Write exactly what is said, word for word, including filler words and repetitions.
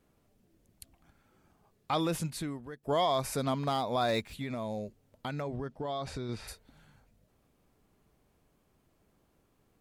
I listen to Rick Ross, and I'm not like, you know, I know Rick Ross is